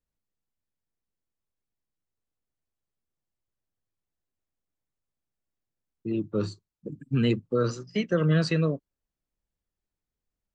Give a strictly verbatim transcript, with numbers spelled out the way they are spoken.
Y pues, y pues sí, termina siendo